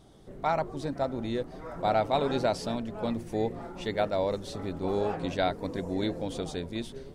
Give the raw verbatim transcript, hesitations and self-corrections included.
Para a aposentadoria, para a valorização de quando for chegada a hora do servidor que já contribuiu com o seu serviço